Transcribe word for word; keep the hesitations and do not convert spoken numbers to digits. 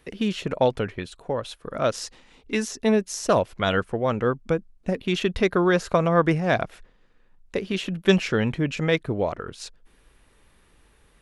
That he should alter his course for us is in itself matter for wonder, but that he should take a risk on our behalf, that he should venture into Jamaica waters,